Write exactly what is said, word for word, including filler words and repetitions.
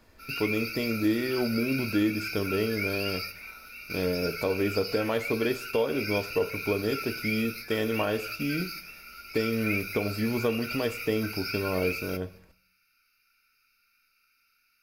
e poder entender o mundo deles também, né? É, talvez até mais sobre a história do nosso próprio planeta, que tem animais que estão vivos há muito mais tempo que nós, né?